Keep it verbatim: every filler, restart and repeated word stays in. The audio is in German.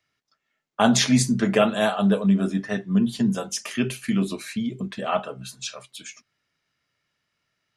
Anschließend begann er an der Universität München Sanskrit, Philosophie und Theaterwissenschaft zu studieren.